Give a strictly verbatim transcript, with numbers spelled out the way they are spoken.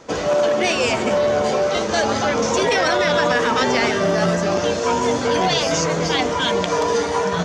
很累耶，今天我都没有办法好好加油，你知道为什么？因为是太胖了。